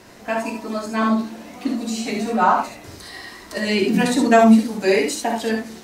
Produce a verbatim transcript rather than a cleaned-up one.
pracy, którą znam od kilkudziesięciu lat i wreszcie udało mi się tu być. Także